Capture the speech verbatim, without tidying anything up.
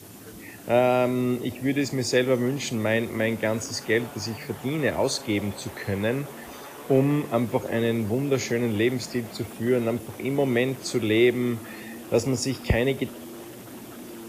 Ähm, ich würde es mir selber wünschen, mein, mein ganzes Geld, das ich verdiene, ausgeben zu können, um einfach einen wunderschönen Lebensstil zu führen, einfach im Moment zu leben, dass man sich keine Gedanken